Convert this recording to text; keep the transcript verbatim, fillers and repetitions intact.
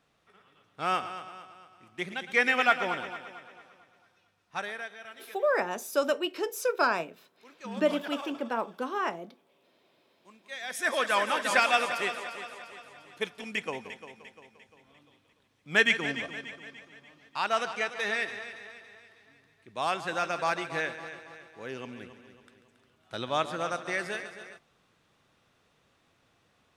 For us, so that we could survive. But if we think about God, मैं भी कहूंगा आलादत कहते हैं कि बाल से ज्यादा बारीक है, कोई गम नहीं, तलवार से ज्यादा तेज है,